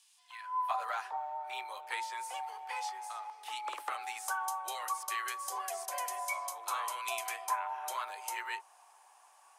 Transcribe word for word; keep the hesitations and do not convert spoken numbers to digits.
Father, I need more patience. Need more patience. Uh, keep me from these warring spirits. Warring spirits. Uh, I don't even wanna hear it.